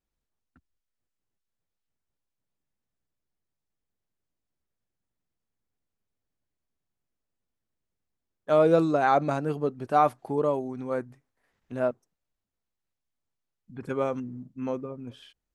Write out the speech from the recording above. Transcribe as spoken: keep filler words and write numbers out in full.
اه يلا يا عم، هنخبط بتاع في كورة ونودي. لا، بتبقى م- الموضوع مش